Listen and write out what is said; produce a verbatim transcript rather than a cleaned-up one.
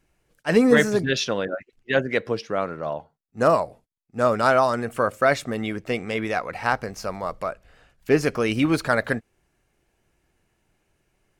I think this Great is positionally. A, like he doesn't get pushed around at all. No, no, not at all. And for a freshman, you would think maybe that would happen somewhat, but physically, he was kind of con-